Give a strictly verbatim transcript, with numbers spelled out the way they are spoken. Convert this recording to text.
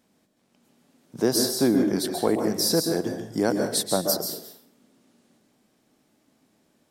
This food is quite insipid, yet expensive.